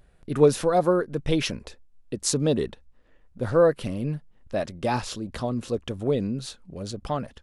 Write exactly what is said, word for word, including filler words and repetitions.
It was forever the patient. It submitted. The hurricane, that ghastly conflict of winds, was upon it.